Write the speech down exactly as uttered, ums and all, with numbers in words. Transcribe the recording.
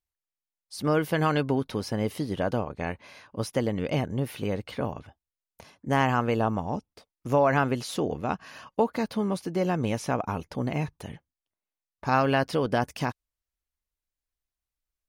Smurfen har nu bott hos henne i fyra dagar och ställer nu ännu fler krav. När han vill ha mat, var han vill sova och att hon måste dela med sig av allt hon äter. Paula trodde att katten